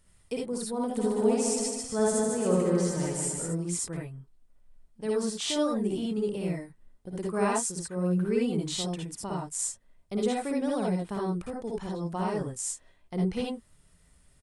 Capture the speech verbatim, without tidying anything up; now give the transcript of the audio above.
It was one of the moist, pleasantly odorous nights of early spring. There was a chill in the evening air, but the grass was growing green in sheltered spots, and Geoffrey Miller had found purple-petaled violets and pink